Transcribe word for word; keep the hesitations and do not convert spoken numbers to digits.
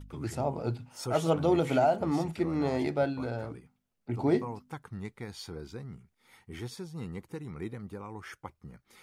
دي صعبة. أصغر دولة في العالم ممكن يبقى الكويت. To bylo tak měkké svezení, že se z něj některým lidem dělalo špatně.